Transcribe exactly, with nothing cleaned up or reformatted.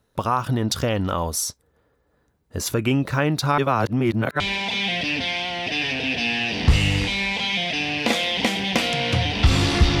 brachen in Tränen aus. Es verging kein Tag, war Mednacker.